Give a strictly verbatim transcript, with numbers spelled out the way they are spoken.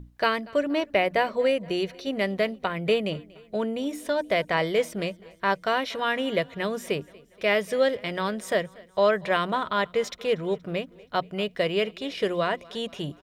कानपुर में पैदा हुए देवकीनंदन पांडे ने, उन्नीस सौ तैताल्लिस में, आकाशवाणी लखनऊ से, कैज़ुअल एनॉन्सर, और ड्रामा आर्टिस्ट के रूप में, अपने करियर की शुरुआत की थी.